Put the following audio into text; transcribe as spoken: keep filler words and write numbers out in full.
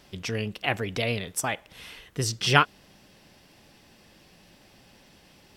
I drink every day, and it's like this giant